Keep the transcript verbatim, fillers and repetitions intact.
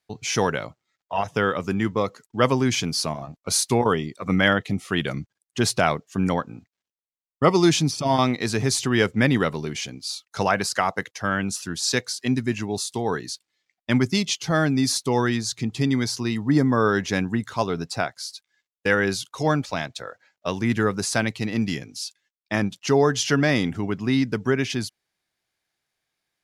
Shorto, author of the new book, Revolution Song, A Story of American Freedom, just out from Norton. Revolution Song is a history of many revolutions, kaleidoscopic turns through six individual stories, and with each turn, these stories continuously reemerge and recolor the text. There is Corn Planter, a leader of the Senecan Indians, and George Germain, who would lead the British's